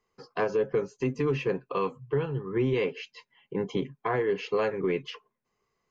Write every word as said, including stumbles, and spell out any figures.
as a constitution of Brun Reacht in the Irish language.